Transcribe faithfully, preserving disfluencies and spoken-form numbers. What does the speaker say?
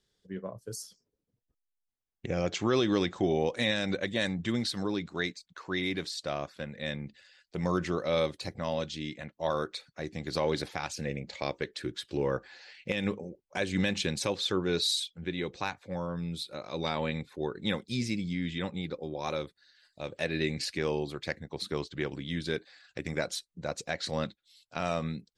of office. Yeah, that's really, really cool. And again, doing some really great creative stuff, and, and the merger of technology and art, I think, is always a fascinating topic to explore. And as you mentioned, self-service video platforms uh, allowing for, you know, easy to use. You don't need a lot of, of editing skills or technical skills to be able to use it. I think that's, that's excellent. Um,